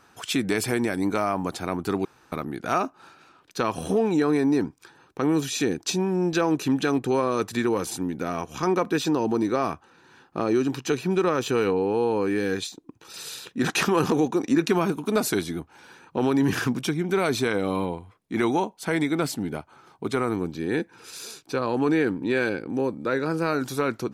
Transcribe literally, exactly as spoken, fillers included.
혹시 내 사연이 아닌가 한번 잘 한번 들어보시기 바랍니다. 자, 홍영애님, 박명수 씨, 친정 김장 도와드리러 왔습니다. 환갑 되신 어머니가 아, 요즘 부쩍 힘들어하셔요. 예, 이렇게만 하고 끝, 이렇게만 하고 끝났어요 지금. 어머님이 무척 힘들어하셔요. 이러고 사연이 끝났습니다. 어쩌라는 건지. 자, 어머님, 예, 뭐 나이가 한 살, 두 살 더